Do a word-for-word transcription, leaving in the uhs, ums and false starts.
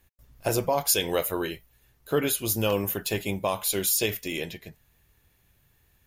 As a boxing referee, Curtis was known for taking boxers' safety into consideration.